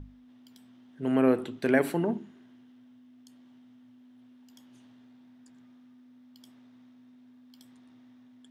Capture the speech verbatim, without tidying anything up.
el número de tu teléfono,